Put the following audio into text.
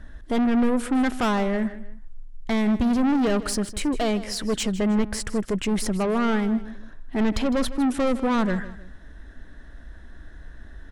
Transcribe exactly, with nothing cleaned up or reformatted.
Then remove from the fire, and beat in the yolks of two eggs which have been mixed with the juice of a lime, and a tablespoonful of water.